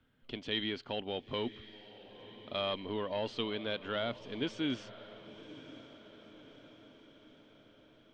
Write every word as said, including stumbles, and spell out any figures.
Kentavious Caldwell-Pope, um, who are also in that draft. And this is